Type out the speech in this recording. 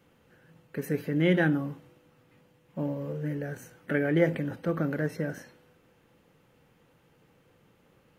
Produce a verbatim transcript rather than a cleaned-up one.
que se generan o, o de las regalías que nos tocan gracias